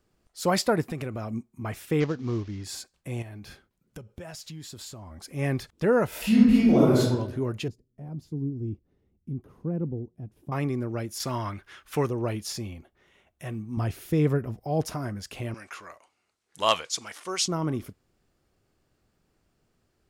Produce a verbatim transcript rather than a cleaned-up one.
So I started thinking about my favorite movies and the best use of songs. And there are a few people in this world who are just absolutely incredible at finding the right song for the right scene. And my favorite of all time is Cameron Crowe. Love it. So my first nominee for